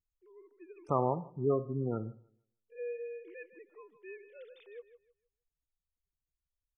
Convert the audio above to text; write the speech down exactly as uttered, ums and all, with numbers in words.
Tamam. Yok bilmiyorum.